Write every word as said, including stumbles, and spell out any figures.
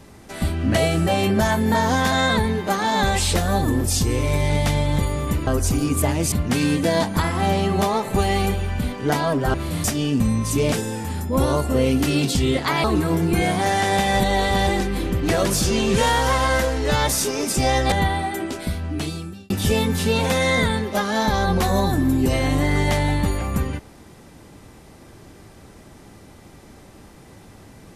妹妹慢慢把手牵，牢记在心，你的爱我会牢牢紧接，我会一直爱到永远。有情人啊，世界人，秘密天天把梦圆。